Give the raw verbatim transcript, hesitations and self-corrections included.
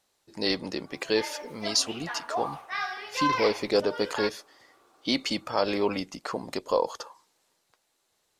Neben dem Begriff Mesolithikum viel häufiger der Begriff Epipaläolithikum gebraucht.